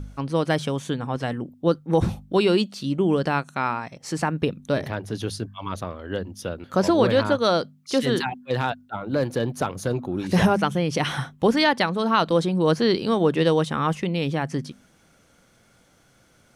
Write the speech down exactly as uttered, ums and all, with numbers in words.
之后再修饰，然后再录。我我我有一集录了大概十三遍。对，你看这就是妈妈桑的认真。可是我觉得这个就是现在为他认真掌声鼓励一下，要掌声一下。不是要讲说他有多辛苦，而是因为我觉得我想要训练一下自己。